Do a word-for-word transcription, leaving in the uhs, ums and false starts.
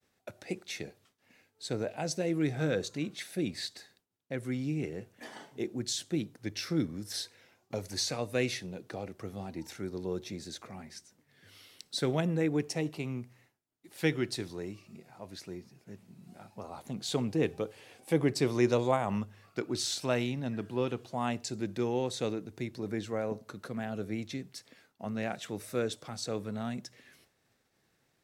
a picture, so that as they rehearsed each feast every year, it would speak the truths of the salvation that God had provided through the Lord Jesus Christ. So when they were taking, figuratively, obviously, well, I think some did, but figuratively the lamb that was slain and the blood applied to the door so that the people of Israel could come out of Egypt on the actual first Passover night,